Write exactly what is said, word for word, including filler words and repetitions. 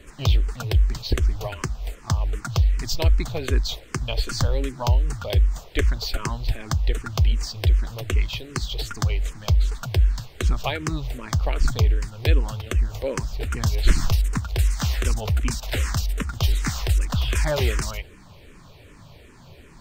either, either being simply wrong. Um, it's not because it's necessarily wrong, but different sounds have different beats in different locations, just the way it's mixed. So if I move my crossfader in the middle, and you'll hear both, you'll hear this double beat thing, which is like highly annoying.